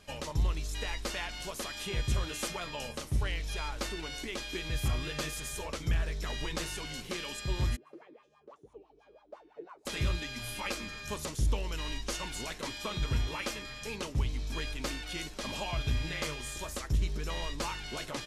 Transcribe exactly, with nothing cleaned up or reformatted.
My money stacked fat, plus I can't turn the swell off. The franchise doing big business, I live this, it's automatic, I win this, so you hear those horns. Stay under you fighting, plus I'm storming on you chumps like I'm thunder and lightning. Ain't no way you breaking me, kid, I'm harder than nails, plus I keep it on lock like I'm